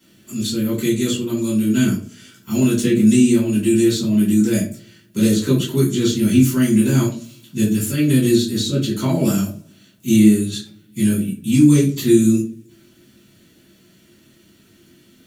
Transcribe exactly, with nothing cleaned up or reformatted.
and say, okay, guess what I'm going to do now? I want to take a knee. I want to do this. I want to do that. But as Coach Quick just, you know, he framed it out, that the thing that is, is such a call out is, you know, you wait to